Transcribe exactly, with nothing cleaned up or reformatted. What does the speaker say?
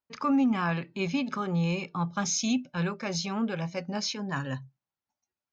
communale et vide-grenier en principe à l'occasion de la fête nationale.